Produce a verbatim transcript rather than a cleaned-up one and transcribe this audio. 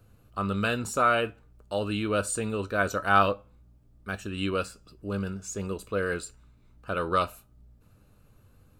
On the men's side, all the U S singles guys are out. Actually, the U S women singles players had a rough